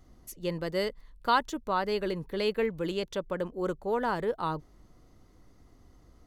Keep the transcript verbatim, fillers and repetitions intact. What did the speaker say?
என்பது காற்றுப்பாதைகளின் கிளைகள் வெளியேற்றப்படும் ஒரு கோளாறு ஆகும்.